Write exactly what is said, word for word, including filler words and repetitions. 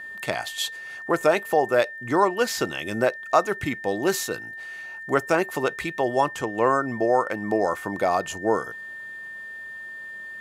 podcasts. We're thankful that you're listening and that other people listen. We're thankful that people want to learn more and more from God's Word.